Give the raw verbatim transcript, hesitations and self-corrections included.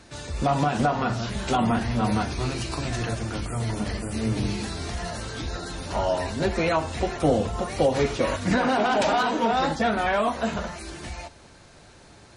浪漫浪漫浪漫浪漫꿈이라든가 그런 거. 음. 어, 那个要뽀뽀 뽀뽀 해줘. 뽀뽀 괜찮아요?